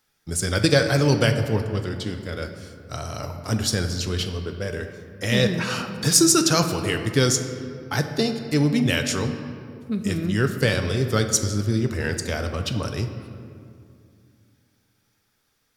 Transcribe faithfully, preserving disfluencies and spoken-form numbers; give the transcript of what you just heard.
And I think I, I had a little back and forth with her too to kind of uh, understand the situation a little bit better. And mm-hmm. this is a tough one here because I think it would be natural mm-hmm. if your family, if like specifically your parents, got a bunch of money